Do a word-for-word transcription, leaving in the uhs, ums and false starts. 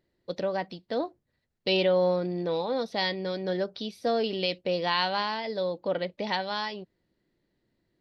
otro gatito, pero no, o sea, no, no lo quiso y le pegaba, lo correteaba y